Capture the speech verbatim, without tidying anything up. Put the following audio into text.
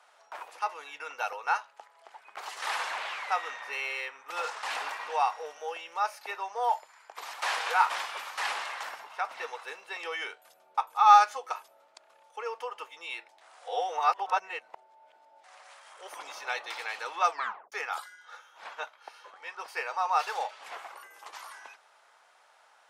多分いるんだろうな。多分全部いるとは思いますけども、いやキャプテンも全然余裕。ああそうか、これを取るときにオンアドバネオフにしないといけないんだ。うわうっせえなめんどくせえな。まあまあでも